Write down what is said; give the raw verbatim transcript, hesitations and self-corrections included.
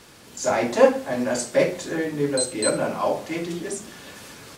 Seite, einen Aspekt, in dem das Gehirn dann auch tätig ist.